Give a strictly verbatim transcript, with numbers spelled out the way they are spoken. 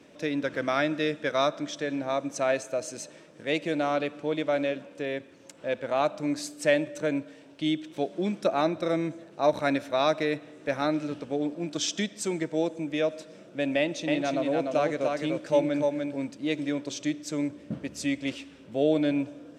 In der Gemeinde Beratungsstellen haben, sei es, dass es regionale, polyvalente Beratungszentren gibt, wo unter anderem auch eine Frage behandelt oder wo Unterstützung geboten wird, wenn Menschen, Menschen in einer Notlage, in einer Notlage dorthin kommen, kommen und irgendwie Unterstützung bezüglich Wohnen